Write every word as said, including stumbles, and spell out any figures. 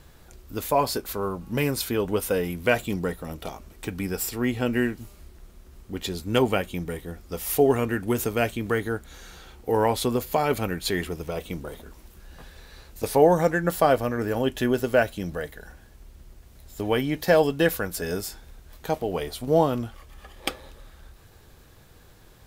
the faucet for Mansfield with a vacuum breaker on top. It could be the three hundred, which is no vacuum breaker, the four hundred with a vacuum breaker, or also the five hundred series with a vacuum breaker. The four hundred and the five hundred are the only two with a vacuum breaker. The way you tell the difference is a couple ways. One,